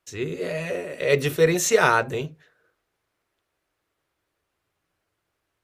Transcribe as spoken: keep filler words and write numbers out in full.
Você é, é diferenciado, hein?